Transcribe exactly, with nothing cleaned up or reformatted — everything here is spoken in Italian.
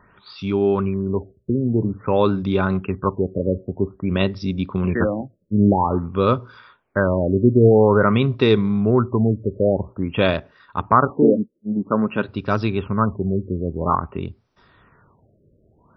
lo spendere i soldi anche proprio attraverso questi mezzi di comunicazione sì. in live, eh, le vedo veramente molto molto forti, cioè a parte diciamo certi casi che sono anche molto esagerati.